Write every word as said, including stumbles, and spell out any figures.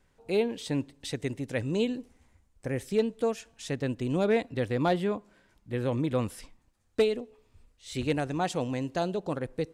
en setenta y tres mil trescientos setenta y nueve desde mayo de dos mil once, pero siguen además aumentando con respecto